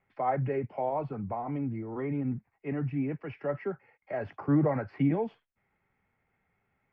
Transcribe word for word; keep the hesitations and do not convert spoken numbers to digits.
five-day pause on bombing the Iranian energy infrastructure has crude on its heels?